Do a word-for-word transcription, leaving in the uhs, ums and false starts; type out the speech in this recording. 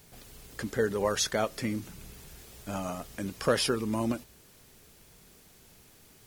compared to our scout team uh, and the pressure of the moment.